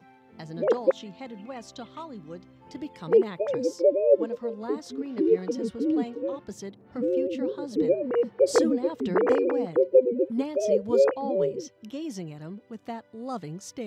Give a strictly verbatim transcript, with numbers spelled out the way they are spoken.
As an adult, she headed west to Hollywood to become an actress. One of her last screen appearances was playing opposite her future husband. Soon after, they wed. Nancy was always gazing at him with that loving stare.